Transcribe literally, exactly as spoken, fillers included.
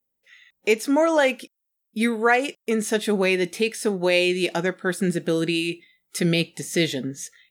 It's more like you write in such a way that takes away the other person's ability to make decisions.